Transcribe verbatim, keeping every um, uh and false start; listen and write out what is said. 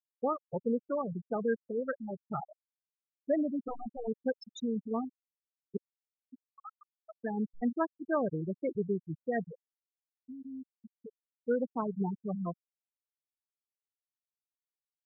or open a store to sell their favorite health products. Then the designs are equipped to choose one and flexibility to fit your busy schedule. Certified natural health